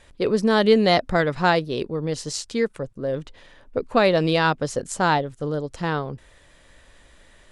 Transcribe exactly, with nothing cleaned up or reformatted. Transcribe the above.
It was not in that part of Highgate where Missus Steerforth lived, but quite on the opposite side of the little town.